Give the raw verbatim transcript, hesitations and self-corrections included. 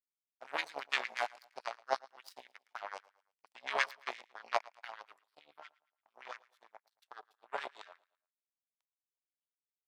And the reason we're doing that is because on the Remote Receiver Panel, the U S B will not power the receiver, and we obviously want to talk to the radio.